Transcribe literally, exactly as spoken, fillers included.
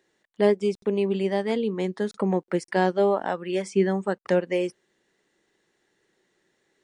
La disponibilidad de alimentos como pescado habría sido un factor de este crecimiento.